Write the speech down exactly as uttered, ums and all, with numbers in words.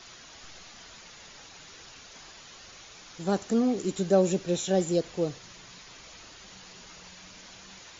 воткнул и туда уже пришь розетку